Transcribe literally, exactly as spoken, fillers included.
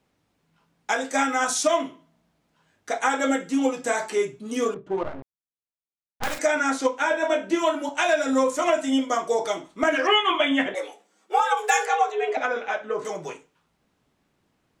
alkana som ka adama dingol take niol poran alkana som adama dingol mu alala lo famati nyimban ko kan mal'un man yahdemu molum dakamo de men ka alal lo fam boy